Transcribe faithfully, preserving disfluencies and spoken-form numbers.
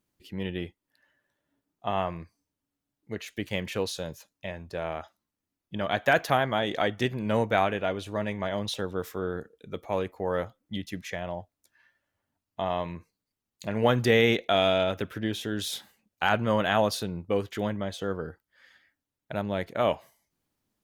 community, um, which became ChillSynth. And, uh, you know, at that time, I, I didn't know about it. I was running my own server for the Polycora YouTube channel. Um, and one day, uh, the producers, Admo and Allison, both joined my server. And I'm like, oh,